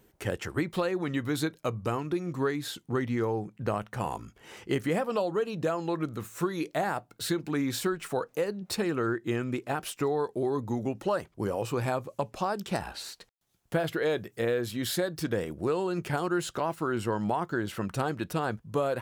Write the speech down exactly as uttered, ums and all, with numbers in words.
Catch a replay when you visit abounding grace radio dot com. If you haven't already downloaded the free app, simply search for Ed Taylor in the App Store or Google Play. We also have a podcast. Pastor Ed, as you said today, we'll encounter scoffers or mockers from time to time, but